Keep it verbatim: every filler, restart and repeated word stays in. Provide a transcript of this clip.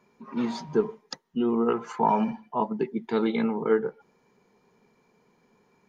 is the plural form of the Italian word